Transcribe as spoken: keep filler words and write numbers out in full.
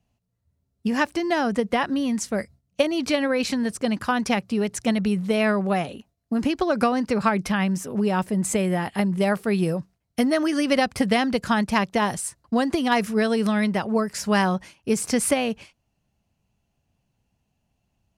You have to know that that means for any generation that's going to contact you, it's going to be their way. When people are going through hard times, we often say that, I'm there for you. And then we leave it up to them to contact us. One thing I've really learned that works well is to say,